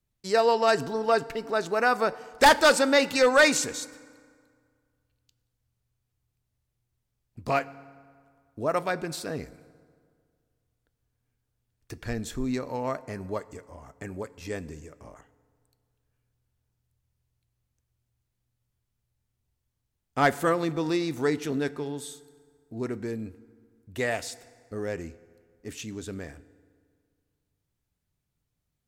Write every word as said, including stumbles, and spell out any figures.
yellow lights, blue lights, pink lights, whatever, that doesn't make you a racist. But what have I been saying? Depends who you are and what you are and what gender you are. I firmly believe Rachel Nichols would have been gassed already if she was a man.